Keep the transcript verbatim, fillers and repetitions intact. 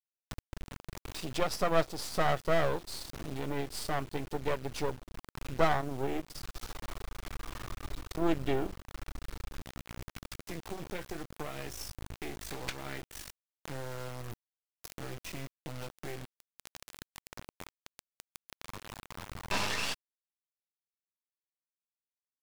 If you're just about to start out and you need something to get the job done with, would do. In compared to the price, it's alright. Um, very cheap on that wheel.